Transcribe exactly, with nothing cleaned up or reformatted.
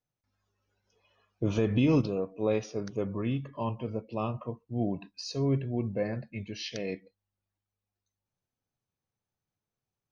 The builder placed the brick onto the plank of wood so it would bend into shape.